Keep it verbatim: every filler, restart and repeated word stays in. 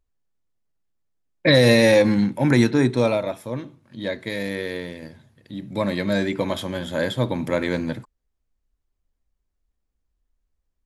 Eh, hombre, yo te doy toda la razón, ya que, y, bueno, yo me dedico más o menos a eso, a comprar y vender